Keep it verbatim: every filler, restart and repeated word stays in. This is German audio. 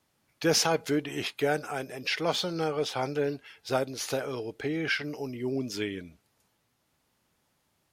Deshalb würde ich gern ein entschlosseneres Handeln seitens der Europäischen Union sehen.